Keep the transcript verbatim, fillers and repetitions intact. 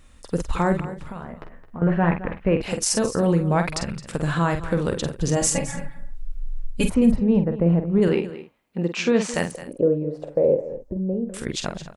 with pardonable pride on the fact that fate had so early marked him for the high privilege of possessing her. It seemed to me that they had really, in the truest sense of the ill-used phrase, been made for each other.